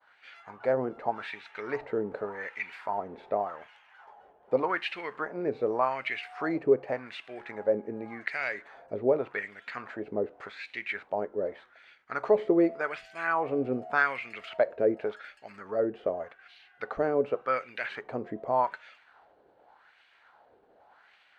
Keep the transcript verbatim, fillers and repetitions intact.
and Geraint Thomas's glittering career in fine style. The Lloyd's Tour of Britain is the largest free-to-attend sporting event in the U K, as well as being the country's most prestigious bike race. And across the week there were thousands and thousands of spectators on the roadside. The crowds at Burton Dasset Country Park